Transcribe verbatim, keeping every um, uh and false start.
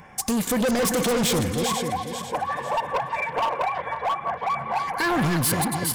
For domestication. Our ancestors